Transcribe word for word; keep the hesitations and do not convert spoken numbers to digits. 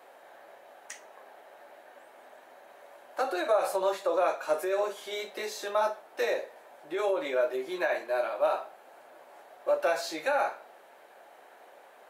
例えばその人が風邪をひいてしまって料理ができないならば、私が